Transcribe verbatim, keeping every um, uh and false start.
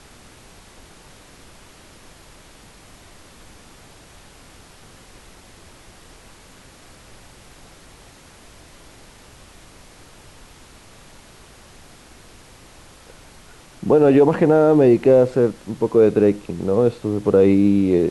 Bueno, yo más que nada me dediqué a hacer un poco de trekking, ¿no? Estuve por ahí